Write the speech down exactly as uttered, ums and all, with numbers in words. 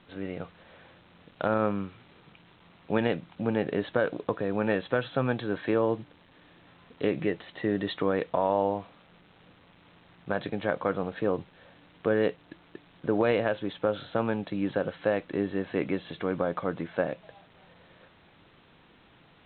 this video. Um, when it when it is spe okay when it is special summoned to the field, it gets to destroy all magic and trap cards on the field. But it the way it has to be special summoned to use that effect is if it gets destroyed by a card's effect.